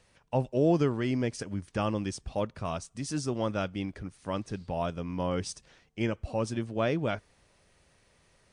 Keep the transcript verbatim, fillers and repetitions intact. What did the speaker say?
of all the remakes that we've done on this podcast, this is the one that I've been confronted by the most in a positive way, where